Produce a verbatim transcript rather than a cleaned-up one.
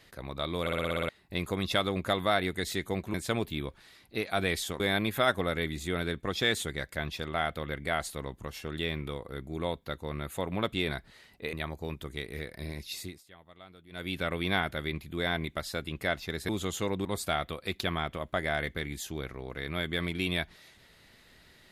Da allora è incominciato un calvario che si è concluso senza motivo e adesso, due anni fa, con la revisione del processo che ha cancellato l'ergastolo prosciogliendo eh, Gulotta con formula piena, e rendiamo conto che eh, eh, ci, stiamo parlando di una vita rovinata, ventidue anni passati in carcere senza uso, solo lo Stato è chiamato a pagare per il suo errore. Noi abbiamo in linea